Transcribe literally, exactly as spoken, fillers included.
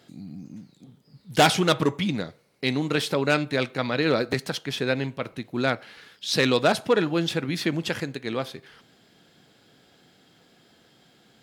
das una propina en un restaurante al camarero, de estas que se dan en particular, se lo das por el buen servicio, hay mucha gente que lo hace.